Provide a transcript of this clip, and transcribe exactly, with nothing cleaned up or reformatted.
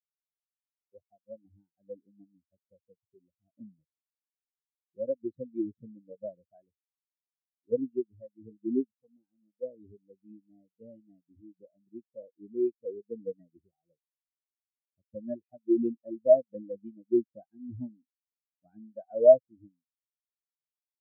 وحرمها على الأمم حتى تدخلها أمة. يا رب صل وسلم وبارك عليه، وارزق هذه القلوب سماع ندائه الذي نادانا به بأمرك إليك ودلنا به عليك، حتى نلحق للألباب الذين قلت عنهم وعن دعواتهم